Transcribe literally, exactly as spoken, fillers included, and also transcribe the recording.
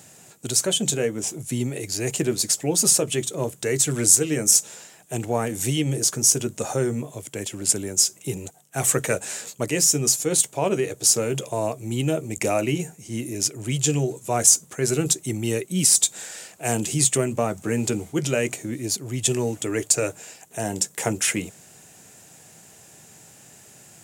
The discussion today with Veeam executives explores the subject of data resilience and why Veeam is considered the home of data resilience in Africa. My guests in this first part of the episode are Mina Migali. He is Regional Vice President, EMEA East, and he's joined by Brendan Woodlake, who is Regional Director and Country.